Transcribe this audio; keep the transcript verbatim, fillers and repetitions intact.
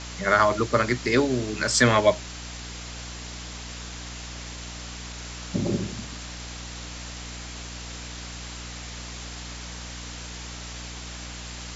يعني انا هقول لكم انا جبت ايه ونقسمها مع بعض.